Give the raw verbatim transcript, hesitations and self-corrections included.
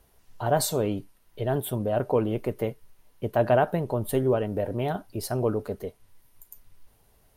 Arazoei erantzun beharko liekete eta Garapen Kontseiluaren bermea izango lukete.